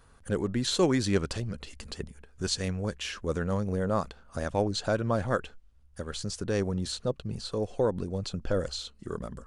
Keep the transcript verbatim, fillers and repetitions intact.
And it would be so easy of attainment, he continued, this aim which, whether knowingly or not, I have always had in my heart, ever since the day when you snubbed me so horribly once in Paris, you remember.